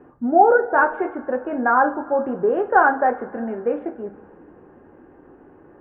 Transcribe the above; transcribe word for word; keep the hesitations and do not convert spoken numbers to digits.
ಮೂರು ಸಾಕ್ಷ್ಯ ಚಿತ್ರಕ್ಕೆ ನಾಲ್ಕು ಕೋಟಿ ಬೇಕಾ ಅಂತ ಚಿತ್ರ ನಿರ್ದೇಶಕಿ